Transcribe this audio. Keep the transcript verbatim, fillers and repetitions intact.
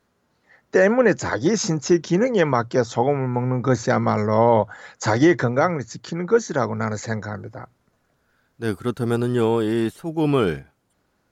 때문에 자기 신체 기능에 맞게 소금을 먹는 것이야말로 자기의 건강을 지키는 것이라고 나는 생각합니다. 네, 그렇다면은요, 이 소금을